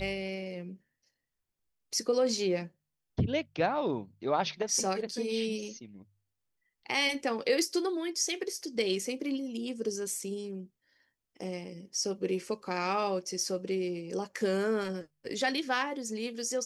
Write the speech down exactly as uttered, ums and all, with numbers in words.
é, psicologia. Que legal! Eu acho que deve ser Só que, interessantíssimo. é, então, eu estudo muito, sempre estudei, sempre li livros assim, é, sobre Foucault, sobre Lacan. Já li vários livros, eu